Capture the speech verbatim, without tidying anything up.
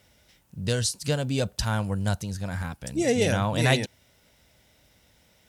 there's gonna be a time where nothing's gonna happen. Yeah, yeah. You know, and yeah, I. Yeah.